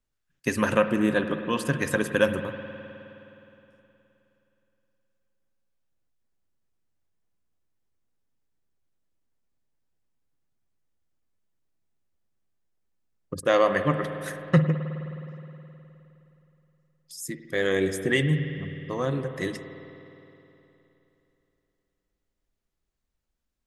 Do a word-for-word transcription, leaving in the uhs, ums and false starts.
Que es más rápido ir al blockbuster que estar esperando, ¿no? Pues estaba mejor, ¿verdad? Sí, pero el streaming, no, toda la tele.